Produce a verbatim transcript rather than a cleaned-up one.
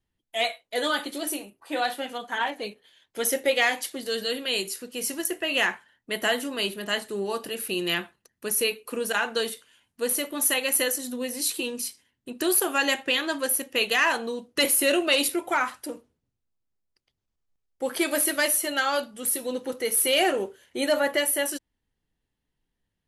É, é, não, é que, tipo assim, o que eu acho mais vantagem você pegar, tipo, os dois, dois meses. Porque se você pegar metade de um mês, metade do outro, enfim, né? Você cruzar dois, você consegue acesso às duas skins. Então só vale a pena você pegar no terceiro mês pro quarto. Porque você vai assinar do segundo pro terceiro e ainda vai ter acesso.